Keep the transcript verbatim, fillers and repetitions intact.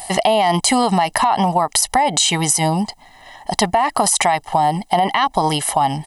Give Anne two of my cotton warp spreads, she resumed, a tobacco stripe one and an apple leaf one.